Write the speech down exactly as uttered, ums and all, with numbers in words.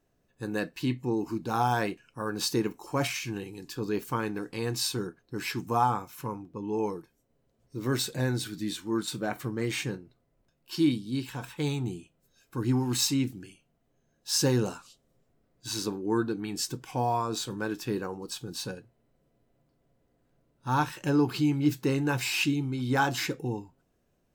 and that people who die are in a state of questioning until they find their answer, their shuvah from the Lord. The verse ends with these words of affirmation. Ki yichacheni, for he will receive me. Selah. This is a word that means to pause or meditate on what's been said. Ach Elohim yifdei nafshi miyad she'ol.